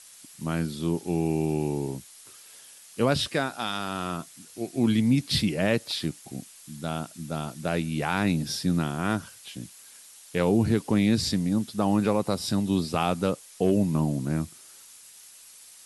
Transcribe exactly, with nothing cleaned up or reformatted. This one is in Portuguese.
Mas o... o... Eu acho que a, a, o, o limite ético da, da, da I A em si na arte é o reconhecimento de onde ela está sendo usada ou não, né?